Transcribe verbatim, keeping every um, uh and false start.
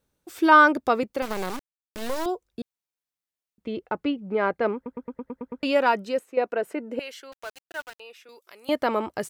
ऊफ्लाङ्ग् पवित्रवनं लो इति अपि ज्ञातं राज्यस्य प्रसिद्धेषु पवित्रवनेषु अन्यतमम् अस्ति।